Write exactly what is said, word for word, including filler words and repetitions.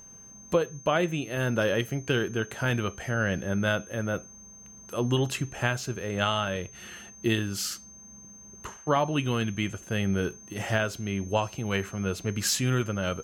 But by the end, I, I think they're they're kind of apparent, and that and that a little too passive A I is probably going to be the thing that has me walking away from this maybe sooner than I